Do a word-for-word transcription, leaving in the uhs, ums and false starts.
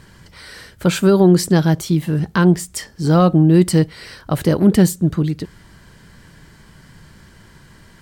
Verschwörungsnarrative, Angst, Sorgen, Nöte auf der untersten politischen